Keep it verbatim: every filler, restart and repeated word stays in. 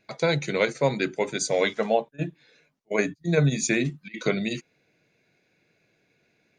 certain qu'une réforme des professions réglementées pourrait dynamiser l'économie.